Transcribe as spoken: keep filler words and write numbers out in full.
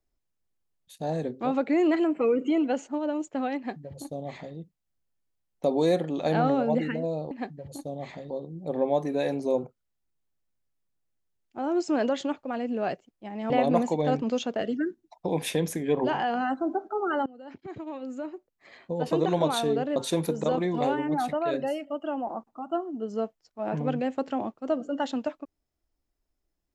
مش عارف هما بقى. فاكرين ان احنا مفوتين، بس هو ده مستوانا. ده مستوانا حقيقي. طب وإيه الأيمن اه دي الرمادي ده؟ حقيقة. ده مستوانا حقيقي. الرمادي ده إيه نظام؟ اه بس ما نقدرش نحكم عليه دلوقتي، يعني هو طب ما لعب مسك هنحكم ثلاث إمتى؟ ماتشات تقريبا. هو مش هيمسك لا غيرهم. عشان تحكم على مدرب بالظبط. بس هو عشان فاضل له تحكم على ماتشين مدرب ماتشين في الدوري بالظبط، هو وهيبقى يعني ماتش يعتبر الكاس. جاي فترة مؤقتة، بالظبط هو يعتبر مم. جاي فترة مؤقتة، بس انت عشان تحكم